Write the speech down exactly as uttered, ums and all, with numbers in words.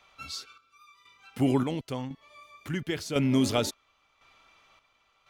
Pour longtemps, plus personne n'osera